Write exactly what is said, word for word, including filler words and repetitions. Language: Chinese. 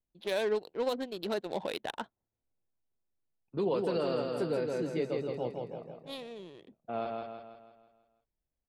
你觉得如如果是你，你会怎么回答？如果这个这个世界都是透明的，嗯嗯，呃，